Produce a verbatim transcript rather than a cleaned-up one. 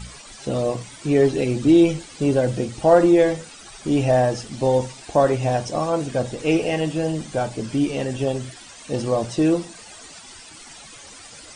So here's A B. He's our big partier. He has both party hats on. He's got the A antigen, got the B antigen as well too.